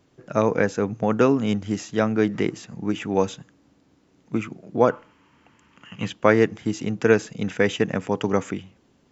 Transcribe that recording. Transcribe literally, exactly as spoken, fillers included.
out as a model in his younger days which was which what inspired his interest in fashion and photography